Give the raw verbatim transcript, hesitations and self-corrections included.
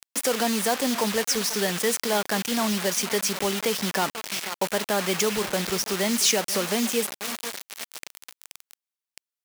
este organizat în complexul studențesc la cantina Universității Politehnica. Oferta de joburi pentru studenți și absolvenți este